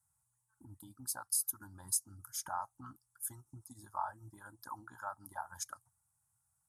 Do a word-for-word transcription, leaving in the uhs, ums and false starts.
Im Gegensatz zu den meisten Staaten finden diese Wahlen während der ungeraden Jahre statt.